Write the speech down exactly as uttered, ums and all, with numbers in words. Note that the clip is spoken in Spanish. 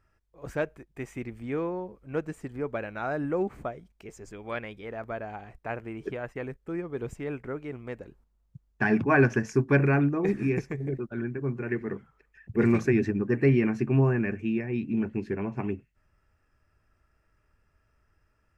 O sea, te, te sirvió, no te sirvió para nada el lo-fi, que se supone que era para estar dirigido hacia el estudio, pero sí el rock y el metal. Tal cual, o sea, es súper random y es como que totalmente contrario, pero, pero Es no que, sé, yo siento que te llena así como de energía y, y me funciona más a mí.